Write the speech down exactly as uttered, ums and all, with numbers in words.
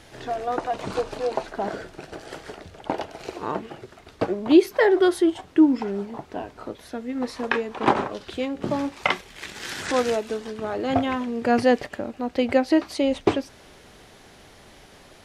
Trzeba latać po płotkach. O. Blister dosyć duży. Tak, odstawimy sobie go na okienko. Folia do wywalenia. Gazetka. Na tej gazetce jest przez